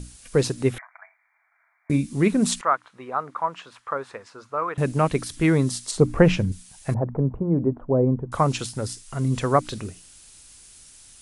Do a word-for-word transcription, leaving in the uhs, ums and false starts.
Express it differently. We reconstruct the unconscious process as though it had not experienced suppression and had continued its way into consciousness uninterruptedly.